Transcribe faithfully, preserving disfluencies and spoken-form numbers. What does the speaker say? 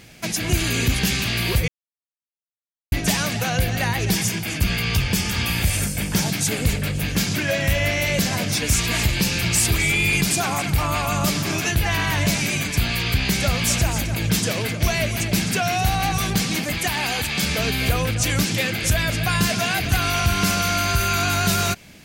Don't you get trapped by the